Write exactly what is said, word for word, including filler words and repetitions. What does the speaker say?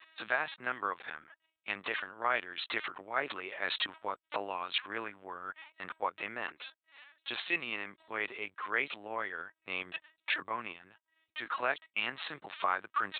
The vast number of them, and different writers differed widely as to what the laws really were and what they meant. Justinian employed a great lawyer named Tribonian to collect and simplify the printed